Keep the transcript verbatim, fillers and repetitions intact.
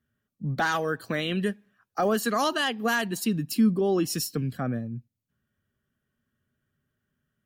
Bauer claimed. I wasn't all that glad to see the two-goalie system come in.